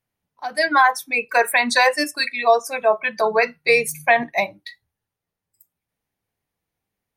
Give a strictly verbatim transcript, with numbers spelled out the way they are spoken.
Other matchmaker franchises quickly also adopted the web-based front end.